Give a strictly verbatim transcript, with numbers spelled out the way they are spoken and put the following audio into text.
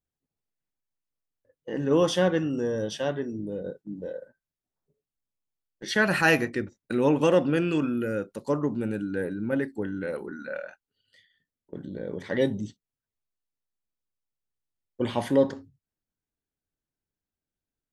اللي هو شهر ال شهر ال ال- شهر حاجة كده، اللي هو الغرض منه التقرب من ال- الملك وال وال وال والحاجات دي، والحفلطة.